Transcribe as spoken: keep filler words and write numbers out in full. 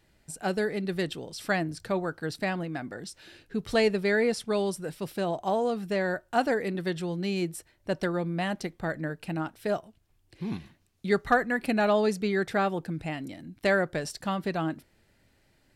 other individuals, friends, coworkers, family members, who play the various roles that fulfill all of their other individual needs that their romantic partner cannot fill. Hmm. Your partner cannot always be your travel companion, therapist, confidant,